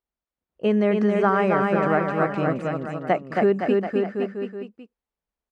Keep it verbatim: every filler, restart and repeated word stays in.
in their desire for direct refuge that could be